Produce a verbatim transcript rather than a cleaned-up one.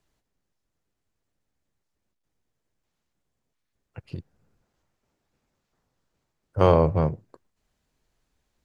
اكيد. اه فاهم.